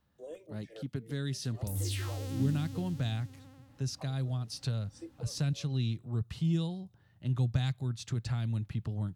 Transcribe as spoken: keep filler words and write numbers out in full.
right? Keep it very simple. We're not going back. This guy wants to essentially repeal and go backwards to a time when people weren't